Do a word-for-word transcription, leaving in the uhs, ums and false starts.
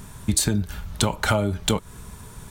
dot co dot